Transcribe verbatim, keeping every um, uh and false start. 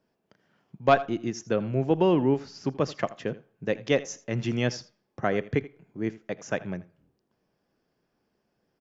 But it is the movable roof superstructure that gets engineers priapic with excitement.